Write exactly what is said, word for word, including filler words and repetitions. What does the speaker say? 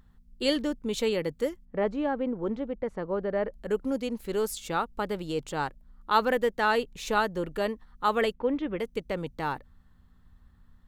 இல்துத்மிஷை அடுத்து, ரஜியாவின் ஒன்றுவிட்ட சகோதரர் ருக்னுதீன் ஃபிரோஸ் ஷா பதவியேற்றார், அவரது தாய் ஷா துர்கன் அவளைக் கொன்றுவிடத் திட்டமிட்டார்.